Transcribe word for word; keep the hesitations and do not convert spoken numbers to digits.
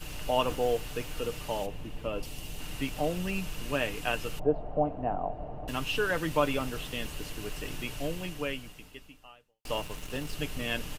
audible they could have called, because the only way, as of this point now, and I'm sure everybody understands this to a T, the only way you can get the eyeballs off of Vince McMahon